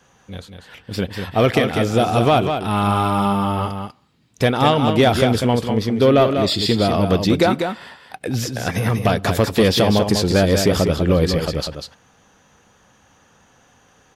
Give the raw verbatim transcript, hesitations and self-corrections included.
אבל כן, אז אבל, טן אר מגיע אחרי מ-שמונה מאות וחמישים דולר ל-שישים וארבע ג'יגה, קפצתי ישר אמרתי שזה ה-אס אי אחד, לא ה-אס אי אחד.